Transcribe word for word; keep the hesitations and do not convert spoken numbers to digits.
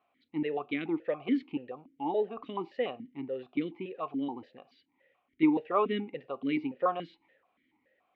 and they will gather from his kingdom all who cause sin and those guilty of lawlessness. They will throw them into the blazing furnace,